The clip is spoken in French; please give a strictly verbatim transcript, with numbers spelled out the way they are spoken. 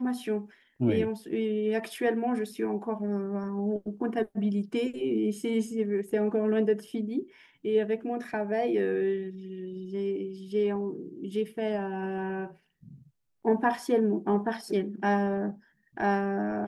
formation. Et, Oui. en- et actuellement, je suis encore euh, en en comptabilité et c'est c'est- c'est encore loin d'être fini. Et avec mon travail, euh, j'ai j'ai en- j'ai fait euh, en partiel, en partiel. Euh, euh,